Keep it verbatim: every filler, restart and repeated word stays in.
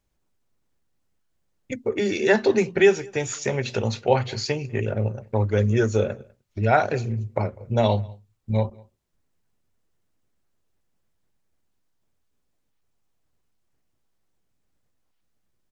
E, e é toda empresa que tem sistema de transporte assim, que ela organiza viagem? Pa- Não, não.